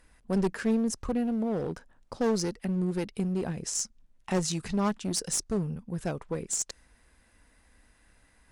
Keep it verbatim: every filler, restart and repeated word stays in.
When the cream is put in a mold, close it and move it in the ice, as you cannot use a spoon without waste.